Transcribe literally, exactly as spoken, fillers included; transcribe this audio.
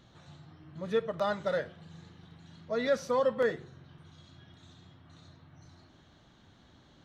मुझे प्रदान करें। और ये सौ रुपये